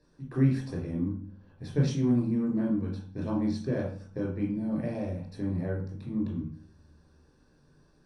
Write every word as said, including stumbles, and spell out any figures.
Grief to him, especially when he remembered that on his death there would be no heir to inherit the kingdom.